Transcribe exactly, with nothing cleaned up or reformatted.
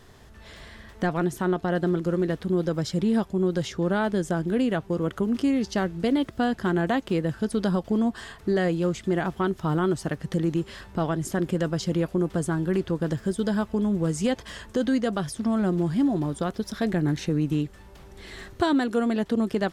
د افغانستان لپاره د ملګرو ملتونو د بشري حقوقو د شورا د ځانګړي راپور ورکونکي ریچارډ بنټ په کاناډا کې د ښځو د حقوقو له یو شمېر افغان فعالانو سره کتلې دي. په افغانستان کې د بشري حقوقو په ځانګړي توګه د ښځو د حقوقو وضعیت د دوی د بحثونو له مهمو موضوعاتو څخه ګڼل شوی دی. په ملګرو ملتونو کې د